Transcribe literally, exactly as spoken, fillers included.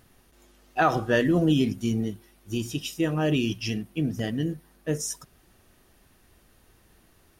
Aɣbalu i yeldin di tikti ara yeǧǧen imdanen ad sqedcen.